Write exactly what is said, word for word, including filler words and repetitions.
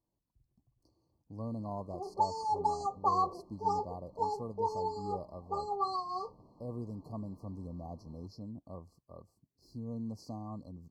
learning all that stuff and uh, way of speaking about it, and sort of this idea of like everything coming from the imagination of, of hearing the sound and